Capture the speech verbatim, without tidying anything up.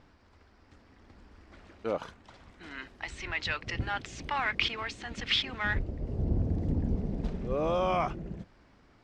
Ugh. Hmm, I see my joke did not spark your sense of humor. Ugh.